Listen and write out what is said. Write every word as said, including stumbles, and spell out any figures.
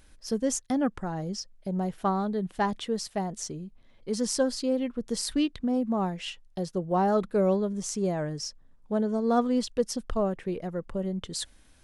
So this enterprise, in my fond and fatuous fancy, is associated with the sweet Mae Marsh as the wild girl of the Sierras, one of the loveliest bits of poetry ever put into